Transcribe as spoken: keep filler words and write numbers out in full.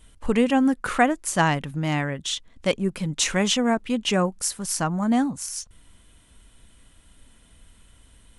Put it on the credit side of marriage that you can treasure up your jokes for someone else.